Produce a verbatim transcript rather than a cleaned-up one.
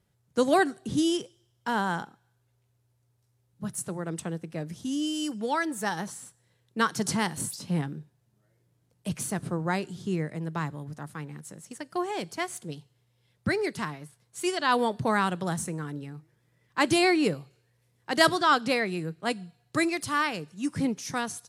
The Lord, he, uh, what's the word I'm trying to think of? He warns us not to test him, except for right here in the Bible with our finances. He's like, go ahead, test me. Bring your tithes. See that I won't pour out a blessing on you. I dare you. A double dog dare you. Like, bring your tithe. You can trust